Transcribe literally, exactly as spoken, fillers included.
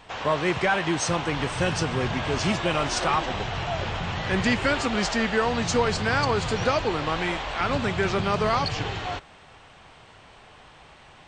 Well, they've got to do something defensively because he's been unstoppable. And defensively, Steve, your only choice now is to double him. I mean, I don't think there's another option.